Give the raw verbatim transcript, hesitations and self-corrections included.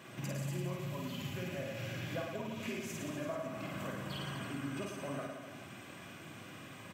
testimony on different uh, their own case will never be different. It will just understand.